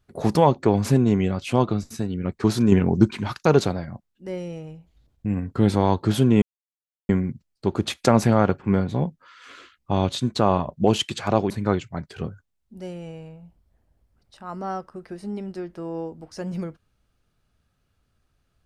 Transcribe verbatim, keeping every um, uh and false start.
고등학교 선생님이랑 중학교 선생님이랑 교수님이랑 뭐 느낌이 확 다르잖아요. 네. 음, 그래서 교수님 또 그 직장 생활을 보면서 아, 진짜 멋있게 잘하고 있는 생각이 좀 많이 들어요. 네. 저 아마 그 교수님들도 목사님을